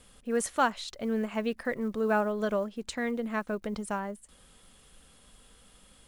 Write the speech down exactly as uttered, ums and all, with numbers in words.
He was flushed, and when the heavy curtain blew out a little, he turned and half opened his eyes.